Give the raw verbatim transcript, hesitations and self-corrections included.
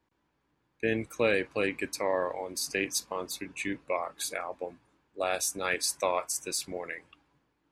Ben Clay played guitar on state-sponsored jukebox album Last Night's Thoughts This Morning.